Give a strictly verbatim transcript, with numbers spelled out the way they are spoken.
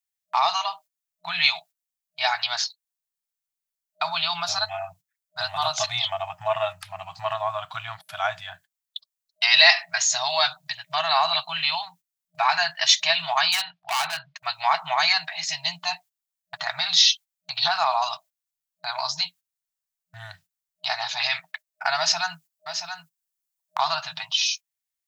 عضلة كل يوم. يعني مثلا اول يوم مثلا بتمرن طبيعي، ما انا بتمرن ما انا بتمرن عضله كل يوم في العادي يعني. إيه لا بس هو بتتمرن العضله كل يوم بعدد اشكال معين وعدد مجموعات معين بحيث ان انت ما تعملش اجهاد على العضله. فاهم قصدي؟ امم يعني هفهمك. انا مثلا مثلا عضله البنش